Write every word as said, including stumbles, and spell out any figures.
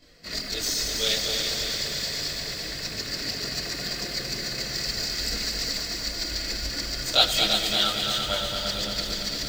Stop shooting now.